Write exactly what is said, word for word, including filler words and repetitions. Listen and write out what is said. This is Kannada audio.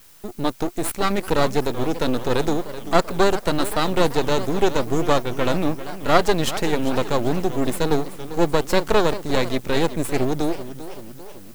ಮತ್ತು ಇಸ್ಲಾಮಿಕ್ ರಾಜ್ಯದ ಗುರುತನ್ನು ತೊರೆದು ಅಕ್ಬರ್ ತನ್ನ ಸಾಮ್ರಾಜ್ಯದ ದೂರದ ಭೂಭಾಗಗಳನ್ನು ರಾಜನಿಷ್ಠೆಯ ಮೂಲಕ ಒಂದುಗೂಡಿಸಲು ಒಬ್ಬ ಚಕ್ರವರ್ತಿಯಾಗಿ ಪ್ರಯತ್ನಿಸಿರುವುದು